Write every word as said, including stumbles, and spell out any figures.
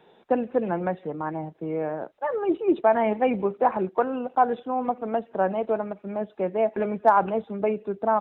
سلسلنا المشي معناها في ما يجيش معناها يغيبوا الساحل الكل، قالوا شنو ما فماش ترانات ولا ما فماش كذا ولا ما يساعدناش نبيتوا تران